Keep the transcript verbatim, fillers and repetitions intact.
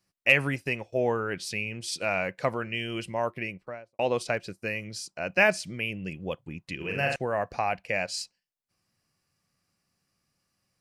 everything horror, it seems. Uh, cover news, marketing, press, all those types of things. Uh, that's mainly what we do, and that's where our podcasts